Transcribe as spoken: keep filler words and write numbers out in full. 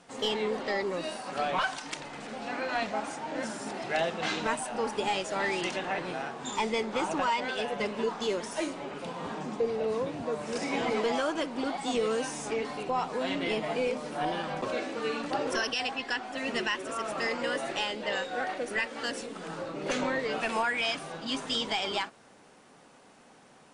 in Turnos. Right. Bastos di ay, sorry. And then this one is the gluteus. Below the gluteus. Below the gluteus is what it is. So again, if you cut through the vastus externus and the rectus femoris, femoris you see the iliac.